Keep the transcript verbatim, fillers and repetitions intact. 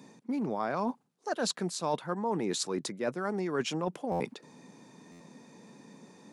Meanwhile, let us consult harmoniously together on the original point.